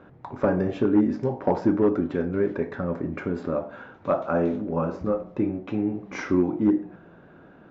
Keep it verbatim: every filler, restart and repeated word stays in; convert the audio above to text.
financially it's not possible to generate that kind of interest lah. But I was not thinking through it